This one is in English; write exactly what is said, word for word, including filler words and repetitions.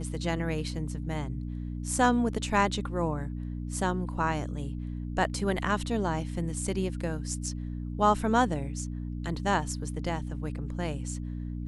as the generations of men, some with a tragic roar, some quietly, but to an afterlife in the city of ghosts, while from others, and thus was the death of Wickham Place,